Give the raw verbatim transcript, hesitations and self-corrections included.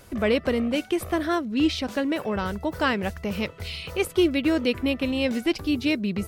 बड़े परिंदे किस तरह वी शक्ल में उड़ान को कायम रखते हैं। इसकी वीडियो देखने के लिए विजिट कीजिए बीबीसी